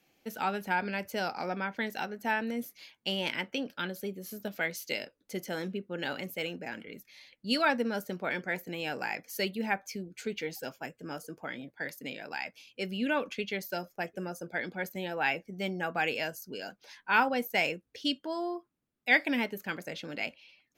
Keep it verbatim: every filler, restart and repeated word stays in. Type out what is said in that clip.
this all the time, and I tell all of my friends all the time this, and I think honestly this is the first step to telling people no and setting boundaries. You are the most important person in your life, so you have to treat yourself like the most important person in your life. If you don't treat yourself like the most important person in your life, then nobody else will. I always say people, Eric and I had this conversation one day,